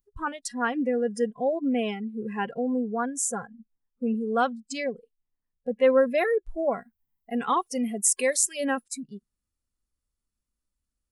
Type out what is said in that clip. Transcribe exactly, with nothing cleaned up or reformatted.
Upon a time there lived an old man who had only one son, whom he loved dearly, but they were very poor, and often had scarcely enough to eat.